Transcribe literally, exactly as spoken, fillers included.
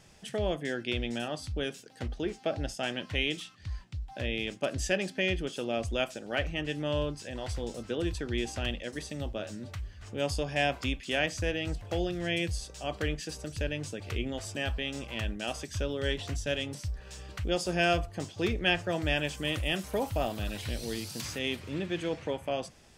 Control of your gaming mouse with complete button assignment page, a button settings page which allows left and right-handed modes, and also ability to reassign every single button. We also have D P I settings, polling rates, operating system settings like angle snapping and mouse acceleration settings. We also have complete macro management and profile management where you can save individual profiles